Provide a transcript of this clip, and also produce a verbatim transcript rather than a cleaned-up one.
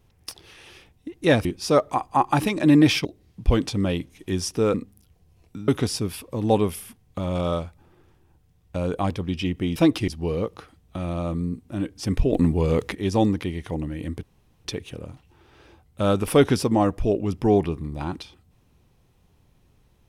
Yeah, so I, I think an initial point to make is that the focus of a lot of uh, uh, I W G B Thank You's work, um, and it's important work, is on the gig economy in particular. Uh, the focus of my report was broader than that.